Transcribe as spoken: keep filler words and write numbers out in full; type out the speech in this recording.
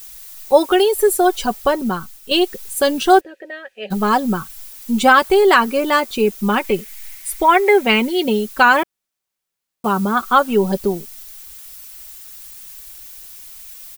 ઓગણીસસો છપ્પનમાં એક સંશોધકના અહેવાલમાં જાતે લાગેલા ચેપ માટે સ્પોન્ડવેનીને કારણ આપવામાં આવ્યું હતું.